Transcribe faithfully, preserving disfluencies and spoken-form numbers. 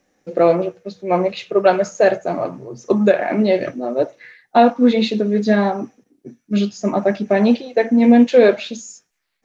wybrałam, że po prostu mam jakieś problemy z sercem albo z oddechem, nie wiem nawet, a później się dowiedziałam, że to są ataki paniki i tak mnie męczyły przez